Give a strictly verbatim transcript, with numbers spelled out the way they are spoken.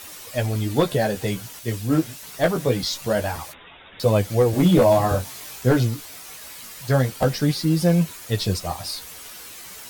And when you look at it, they they root, everybody's spread out. So like where we are, there's during archery season, it's just us.